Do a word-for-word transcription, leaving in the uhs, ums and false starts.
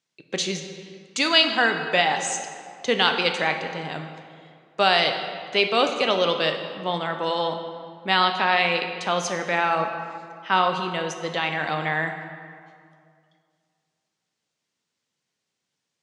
but she's doing her best to not be attracted to him. But they both get a little bit vulnerable. Malachi tells her about how he knows the diner owner.